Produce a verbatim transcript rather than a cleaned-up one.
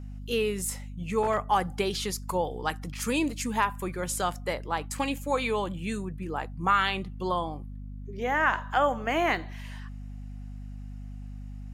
is your audacious goal? Like the dream that you have for yourself that like twenty-four year old you would be like mind blown. Yeah. Oh man.